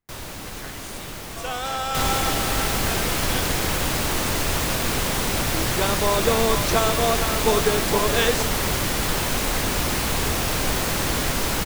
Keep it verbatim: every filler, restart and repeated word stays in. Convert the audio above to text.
جمال و کمال خود تو عشق